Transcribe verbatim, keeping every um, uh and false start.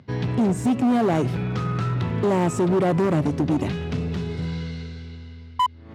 Insignia Life, la aseguradora de tu vida.